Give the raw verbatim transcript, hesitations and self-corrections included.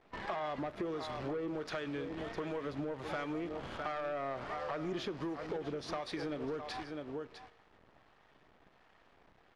Uh, my field is way more tight knit. We're more of a more of a family. Our uh, our leadership group over the off season had worked. Season had worked.